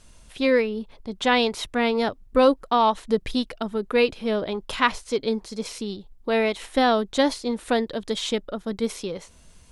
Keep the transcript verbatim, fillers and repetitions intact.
fury, the giant sprang up, broke off the peak of a great hill, and cast it into the sea, where it fell just in front of the ship of Odysseus.